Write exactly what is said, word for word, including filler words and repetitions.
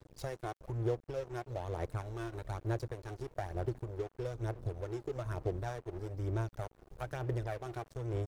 ใช่ครับคุณยกเลิกนัดหมอหลายครั้งมากนะครับน่าจะเป็นครั้งที่แปดแล้วที่คุณยกเลิกนัดผมวันนี้คุณมาหาผมได้ผมยินดีมากครับอาการเป็นอย่างไรบ้างครับช่วงนี้